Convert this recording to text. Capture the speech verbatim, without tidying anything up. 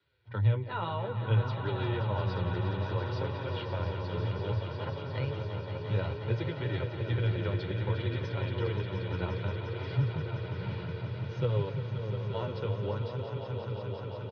For him, Oh. and it's really awesome, and he's just, like, so touched by it, it's really cool. Nice. Yeah, it's a good video, even if you don't speak Portuguese, I enjoyed it without that. So, on to what